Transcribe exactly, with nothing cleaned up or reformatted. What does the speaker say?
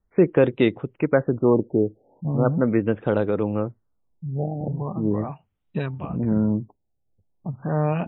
से करके खुद के पैसे जोड़ के मैं हम्म, अपना बिजनेस खड़ा करूंगा। वाह वाह ये वाह, क्या बात है। हम्म हाँ,